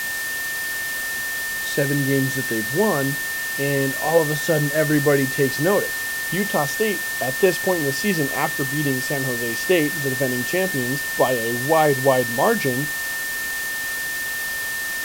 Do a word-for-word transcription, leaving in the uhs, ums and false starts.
seven games that they've won, and all of a sudden everybody takes notice. Utah State, at this point in the season, after beating San Jose State, the defending champions, by a wide, wide margin,